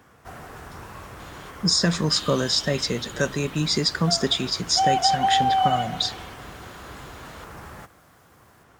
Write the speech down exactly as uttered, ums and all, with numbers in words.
Several scholars stated that the abuses constituted state-sanctioned crimes.